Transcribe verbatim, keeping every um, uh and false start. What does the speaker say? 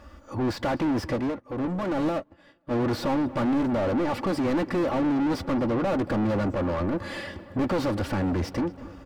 who is starting his career ரொம்ப நல்லா ஒரு சாங் பண்ணியிருந்தாலுமே அஃப்கோர்ஸ் எனக்கு அவங்க இன்வெஸ்ட் பண்ணுறதை விட அது கம்மியாக தான் பண்ணுவாங்க because of the fan base thing.